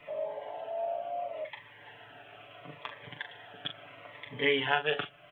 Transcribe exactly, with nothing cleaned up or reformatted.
There you have it.